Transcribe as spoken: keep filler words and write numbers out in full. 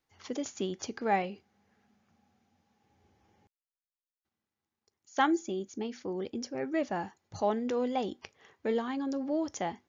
for the seed to grow. Some seeds may fall into a river, pond or lake, relying on the water